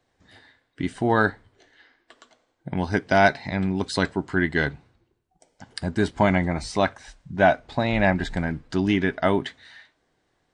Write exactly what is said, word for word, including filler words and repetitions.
before, and we'll hit that, and it looks like we're pretty good. At this point, I'm going to select that plane. I'm just going to delete it out